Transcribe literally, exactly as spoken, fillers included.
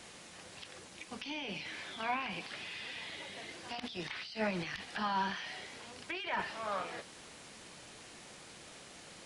Okay, all right. Thank you for sharing that. Uh, Rita.